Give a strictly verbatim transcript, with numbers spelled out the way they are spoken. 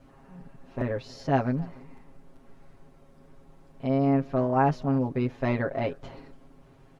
fader seven. And for the last one will be fader eight.